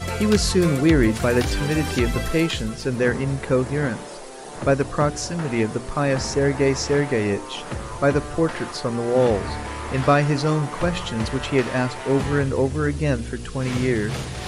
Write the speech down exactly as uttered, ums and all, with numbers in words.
He was soon wearied by the timidity of the patients and their incoherence, by the proximity of the pious Sergei Sergeyitch, by the portraits on the walls, and by his own questions which he had asked over and over again for twenty years,